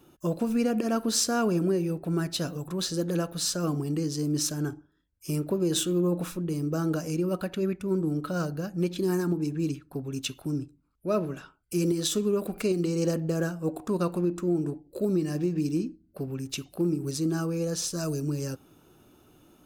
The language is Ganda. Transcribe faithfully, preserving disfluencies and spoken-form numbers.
Okuviira ddala ku ssaawa emu ey'okumakya okutuusiza ddala ku ssaawa mwenda ez'emisana, enkuba esuubirwa okufudda embanga eri wakati w'ebitundu nkaaga ne kinaana mu bibiri ku buli kikumi. Wabula eno esuubirwa okukendeerera ddala okutuuka ku bitundu kkumi na bibiri ku buli kikumi we zinaaweera ssaawa emu eya